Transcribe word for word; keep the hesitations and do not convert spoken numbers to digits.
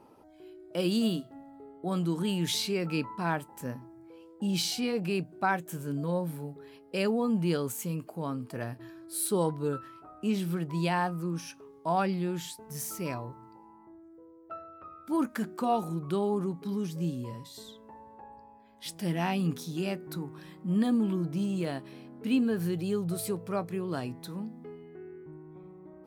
Aí onde o rio chega e parte, e chega e parte de novo, é onde ele se encontra, sob esverdeados olhos de céu. Porque corre o Douro pelos dias. Estará inquieto na melodia primaveril do seu próprio leito?